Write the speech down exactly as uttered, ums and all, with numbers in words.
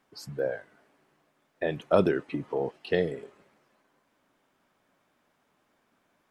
was there, and other people came.